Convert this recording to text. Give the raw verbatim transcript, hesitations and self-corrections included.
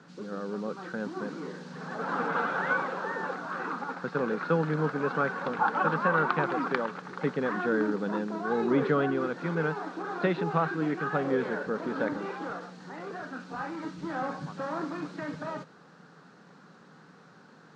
We are a remote transmit facility. So we'll be moving this microphone to the center of campus field, picking up Jerry Rubin, and we'll rejoin you in a few minutes. Station, possibly you can play music for a few seconds.